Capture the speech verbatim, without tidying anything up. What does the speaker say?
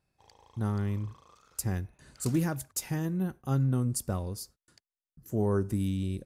nine, ten. So we have ten unknown spells for the